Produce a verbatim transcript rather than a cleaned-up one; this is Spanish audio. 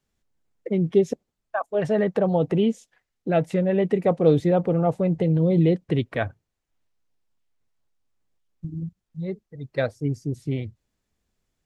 ¿En qué se basa la fuerza electromotriz? La acción eléctrica producida por una fuente no eléctrica. No eléctrica, sí, sí, sí.